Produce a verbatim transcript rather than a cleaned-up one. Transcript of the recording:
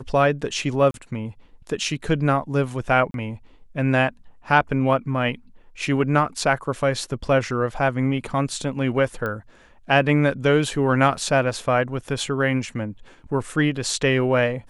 replied that she loved me, that she could not live without me, and that, happen what might, she would not sacrifice the pleasure of having me constantly with her, adding that those who were not satisfied with this arrangement were free to stay away,